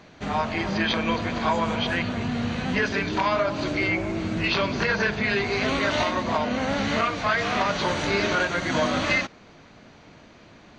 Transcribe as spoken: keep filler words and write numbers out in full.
Da geht es hier schon los mit Hauen und Stechen. Hier sind Fahrer zugegen, die schon sehr, sehr viele E M-Erfahrung haben. Frank Meintl hat schon E M-Rennen gewonnen.